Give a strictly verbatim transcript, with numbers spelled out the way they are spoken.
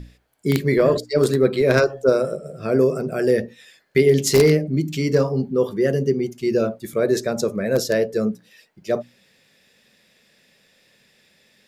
Ich mich auch. Servus, lieber Gerhard. Äh, hallo an alle P L C-Mitglieder und noch werdende Mitglieder. Die Freude ist ganz auf meiner Seite und ich glaube,